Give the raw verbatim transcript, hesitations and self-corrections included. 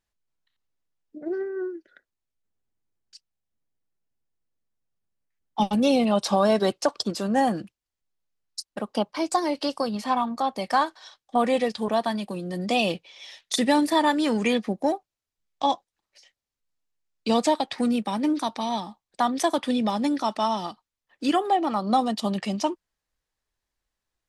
음. 아니에요. 저의 외적 기준은 이렇게 팔짱을 끼고 이 사람과 내가 거리를 돌아다니고 있는데 주변 사람이 우릴 보고 '어 여자가 돈이 많은가 봐. 남자가 돈이 많은가 봐.' 이런 말만 안 나오면 저는 괜찮